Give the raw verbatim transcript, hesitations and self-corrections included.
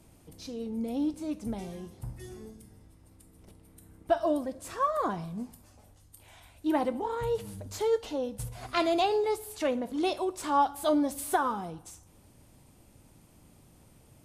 But you needed me. But all the time, you had a wife, two kids, and an endless stream of little tarts on the side.